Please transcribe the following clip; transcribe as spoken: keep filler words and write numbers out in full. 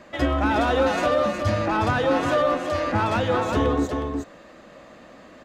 Caballos, caballos, caballos.